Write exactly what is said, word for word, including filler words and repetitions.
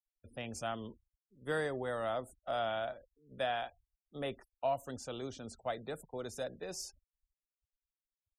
things I'm very aware of uh, that make offering solutions quite difficult is that this